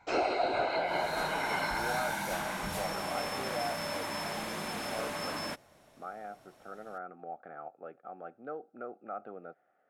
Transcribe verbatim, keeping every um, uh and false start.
My ass is turning around and walking out. Like, I'm like, nope, nope, not doing this.